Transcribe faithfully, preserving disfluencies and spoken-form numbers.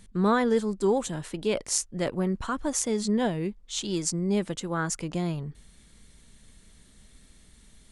My little daughter forgets that when Papa says no, she is never to ask again.